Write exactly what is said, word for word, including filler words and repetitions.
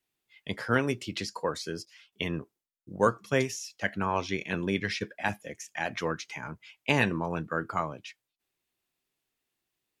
and currently teaches courses in workplace, technology, and leadership ethics at Georgetown and Muhlenberg College.